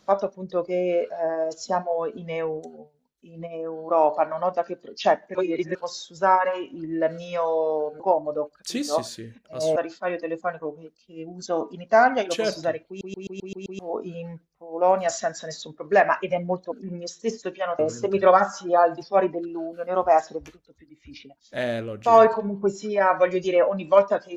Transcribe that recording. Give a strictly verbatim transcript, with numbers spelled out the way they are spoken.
fatto appunto che eh, siamo in, EU in Europa, non ho da che, pro- cioè poi posso usare il mio comodo, Sì, sì, capito? sì, Eh, il assolutamente. tariffario telefonico che, che uso in Italia, io lo posso Certo. usare qui, qui, qui, qui, qui, o in Polonia senza nessun problema ed è molto il mio stesso piano. Eh, Se mi trovassi al di fuori dell'Unione Europea sarebbe tutto più difficile. Eh, logico. Poi comunque sia, voglio dire, ogni volta che